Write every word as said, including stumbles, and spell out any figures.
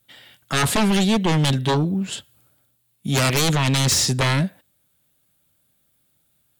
En février deux mille douze, il arrive un incident